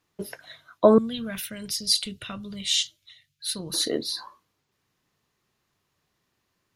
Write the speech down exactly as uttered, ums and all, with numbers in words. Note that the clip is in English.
with only references to published sources.